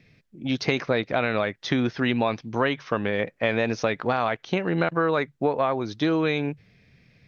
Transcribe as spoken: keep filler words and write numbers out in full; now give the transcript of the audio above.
you take like, I don't know, like two, three month break from it, and then it's like, wow, I can't remember like what I was doing.